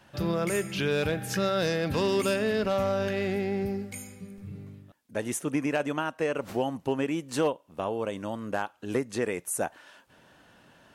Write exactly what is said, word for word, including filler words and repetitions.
Tua leggerezza e volerai. Dagli studi di Radio Mater, buon pomeriggio, va ora in onda Leggerezza.